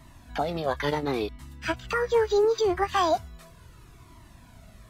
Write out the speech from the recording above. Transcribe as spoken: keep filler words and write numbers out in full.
と意味わからない。初登場時にじゅうごさい。